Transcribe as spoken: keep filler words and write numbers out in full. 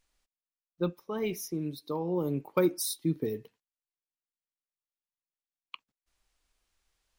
The play seems dull and quite stupid.